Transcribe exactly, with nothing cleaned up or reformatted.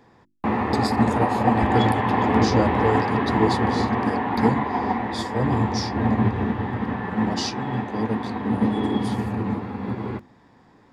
Тест микрофона гарнитура Джабраила Т восемьдесят пять Т с фоновым шумом. Машина, город, Новый год.